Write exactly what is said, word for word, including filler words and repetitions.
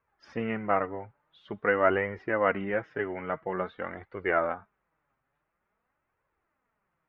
Sin embargo, su prevalencia varía según la población estudiada.